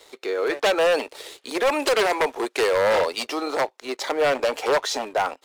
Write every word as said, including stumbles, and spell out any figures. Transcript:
볼게요. 일단은 이름들을 한번 볼게요. 이준석이 참여한다는 개혁신당,